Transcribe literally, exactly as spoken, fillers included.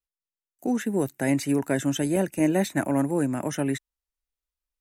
Kuusi vuotta ensijulkaisunsa jälkeen läsnäolon voima osallistuu